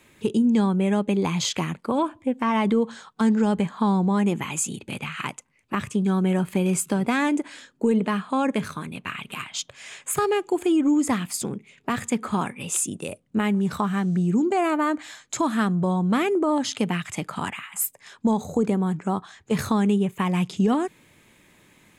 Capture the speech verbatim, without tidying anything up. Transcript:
که این نامه را به لشکرگاه ببرد و آن را به هامان وزیر بدهد. وقتی نامه را فرستادند، گلبهار به خانه برگشت. سمک گفت ای روز افزون، وقت کار رسیده. من میخواهم بیرون بروم، تو هم با من باش که وقت کار است. ما خودمان را به خانه فلکیار